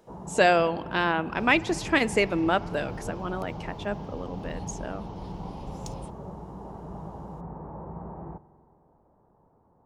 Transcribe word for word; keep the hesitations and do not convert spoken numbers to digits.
So um, I might just try and save him up though, because I want to like catch up a little bit. So.